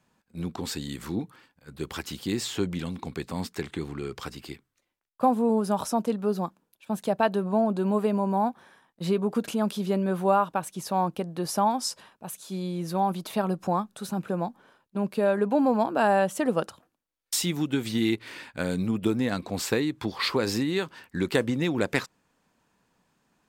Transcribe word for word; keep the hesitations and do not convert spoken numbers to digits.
nous conseillez-vous de pratiquer ce bilan de compétences tel que vous le pratiquez ? Quand vous en ressentez le besoin. Je pense qu'il n'y a pas de bon ou de mauvais moment. J'ai beaucoup de clients qui viennent me voir parce qu'ils sont en quête de sens, parce qu'ils ont envie de faire le point, tout simplement. Donc euh, le bon moment, bah, c'est le vôtre. Si vous deviez euh, nous donner un conseil pour choisir le cabinet ou la personne